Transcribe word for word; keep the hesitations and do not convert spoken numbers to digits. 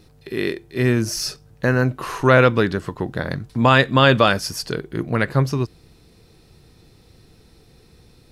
it is an incredibly difficult game. My my advice is to, when it comes to the